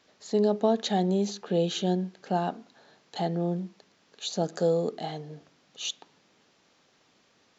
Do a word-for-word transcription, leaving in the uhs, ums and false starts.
Singapore Chinese Recreation Club Penjuru Circle and